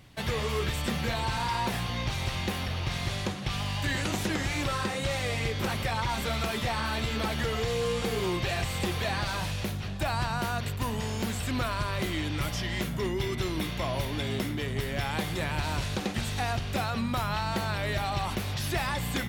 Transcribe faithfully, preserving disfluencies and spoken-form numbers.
Без тебя ты души моей проказа, но я не могу без тебя. Так пусть мои ночи будут полными огня, ведь это мое счастье